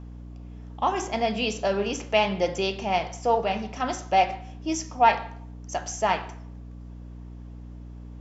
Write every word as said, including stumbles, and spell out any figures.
all his energy is already spent in the daycare, so when he comes back he's quite subsided